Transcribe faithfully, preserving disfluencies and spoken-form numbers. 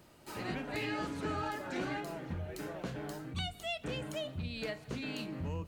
And it feels good doing A C D C E S T